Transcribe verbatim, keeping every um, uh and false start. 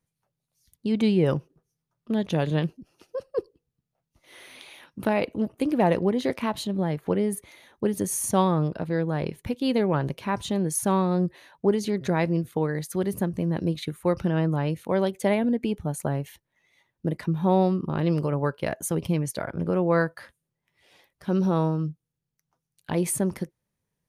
You do you. I'm not judging. But think about it. What is your caption of life? What is what is a song of your life? Pick either one, the caption, the song. What is your driving force? What is something that makes you four point oh in life? Or like today, I'm going to be plus life. I'm going to come home. Well, I didn't even go to work yet, so we can't even start. I'm going to go to work, come home, ice some